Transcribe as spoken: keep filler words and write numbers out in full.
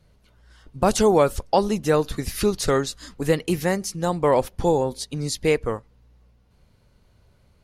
Butterworth only dealt with filters with an event number of poles in his paper.